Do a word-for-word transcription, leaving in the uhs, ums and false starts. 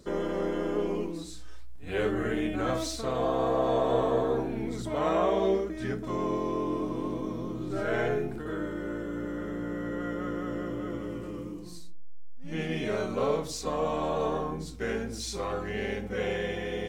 Never enough songs about dimples and curls. Many a love song's been sung in vain.